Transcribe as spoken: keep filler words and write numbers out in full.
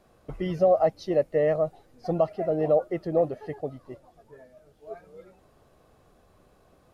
Le paysan acquiert la terre, s'embarquait d'un élan étonnant de fécondité.